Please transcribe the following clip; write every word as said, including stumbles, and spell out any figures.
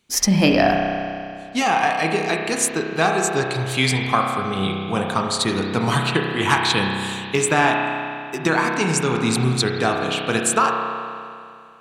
Stahea. Yeah, I, I, guess, I guess that that is the confusing part for me when it comes to the, the market reaction, is that they're acting as though these moves are dovish, but it's not